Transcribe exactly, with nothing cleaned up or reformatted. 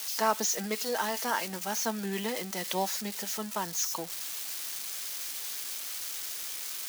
gab es im Mittelalter eine Wassermühle in der Dorfmitte von Bansko.